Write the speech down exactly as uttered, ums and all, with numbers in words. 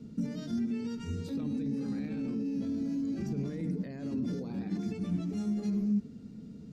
something from Adam to make Adam black.